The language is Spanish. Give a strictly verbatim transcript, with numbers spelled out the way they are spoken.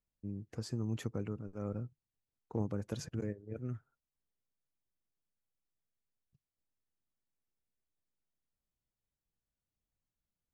Mm, Está haciendo mucho calor, la verdad, como para estar cerca de invierno.